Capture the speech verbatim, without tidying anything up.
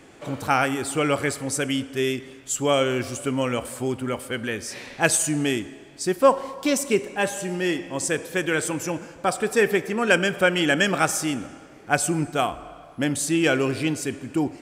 contrarier soit leurs responsabilités, soit justement leurs fautes ou leurs faiblesses. Assumer, c'est fort. Qu'est-ce qui est assumé en cette fête de l'Assomption? Parce que c'est effectivement la même famille, la même racine, Assumpta, même si à l'origine c'est plutôt